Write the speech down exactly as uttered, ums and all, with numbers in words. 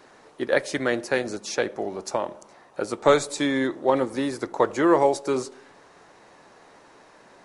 it actually maintains its shape all the time. As opposed to one of these, the Quadura holsters,